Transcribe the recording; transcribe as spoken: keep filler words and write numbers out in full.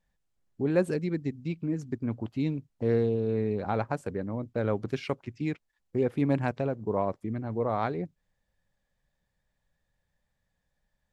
واللزقه دي بتديك نسبه نيكوتين آه على حسب، يعني هو انت لو بتشرب كتير، هي في منها ثلاث جرعات، في منها جرعه عاليه.